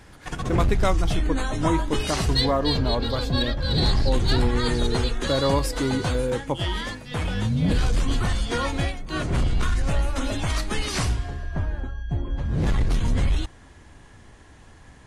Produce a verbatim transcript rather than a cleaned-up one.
Tematyka naszych pod, moich podcastów była różna, od właśnie od y, perowskiej y, pop...